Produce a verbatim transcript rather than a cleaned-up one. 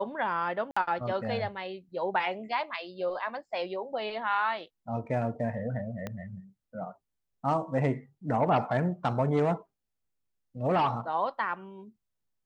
Đúng rồi, đúng rồi, trừ okay. khi là mày dụ bạn gái mày vừa ăn bánh xèo vừa uống bia thôi. Ok ok, hiểu hiểu hiểu hiểu rồi. Đó, vậy thì đổ vào khoảng tầm bao nhiêu á? Nửa lon hả? Đổ tầm